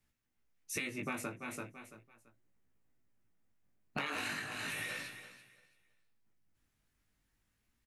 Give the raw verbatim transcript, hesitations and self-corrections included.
Sí, sí, pasa, pasa, pasa, pasa. Ah,